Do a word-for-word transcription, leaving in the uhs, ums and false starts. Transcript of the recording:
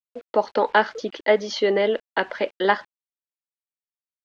portant article additionnel après l'article